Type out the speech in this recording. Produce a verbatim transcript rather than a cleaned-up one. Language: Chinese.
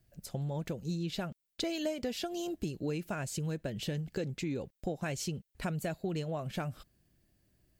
从某种意义上，这一类的声音比违法行为本身更具有破坏性，他们在互联网上